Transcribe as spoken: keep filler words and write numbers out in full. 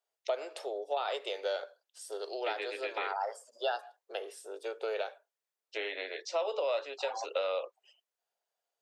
本土化一点的食物啦，就是马来西亚美食就对了。对对对，差不多啊，就这样子。呃，